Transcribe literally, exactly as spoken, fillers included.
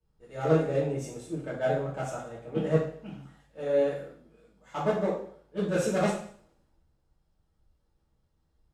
Jadi alam gaaraysi mas'uulka gaariga marka saarnay kamid ahayd ee xabadda cidda sida